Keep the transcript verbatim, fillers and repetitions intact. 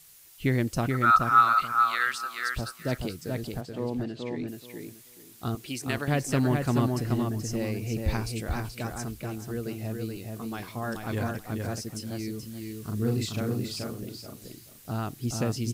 hear him talk hear him talk about uh, years of years past decades of his pastoral ministry. ministry. Um, he's never um, had he's someone never come up to him and say, "Hey, Pastor, I've got something really heavy on my heart. I've got to confess it to you. I'm really struggling with something." Um, he says he's